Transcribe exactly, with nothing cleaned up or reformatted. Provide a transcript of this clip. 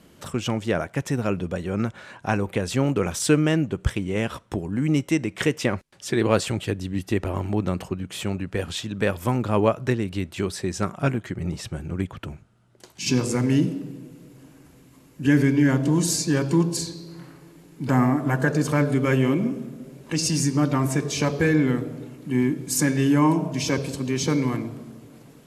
janvier à la cathédrale de Bayonne à l'occasion de la semaine de prière pour l'unité des chrétiens. Célébration qui a débuté par un mot d'introduction du père Gilbert Vangrawa, délégué diocésain à l'œcuménisme. Nous l'écoutons. Chers amis, bienvenue à tous et à toutes dans la cathédrale de Bayonne, précisément dans cette chapelle de Saint-Léon du chapitre des Chanoines.